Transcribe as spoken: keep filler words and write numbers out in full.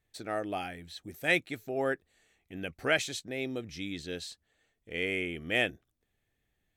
in our lives. We thank you for it in the precious name of Jesus. Amen.